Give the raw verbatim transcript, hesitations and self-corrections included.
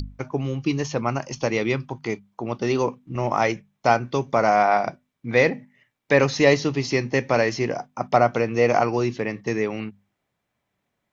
como un fin de semana estaría bien porque, como te digo, no hay tanto para ver, pero sí hay suficiente para decir, a- para aprender algo diferente de un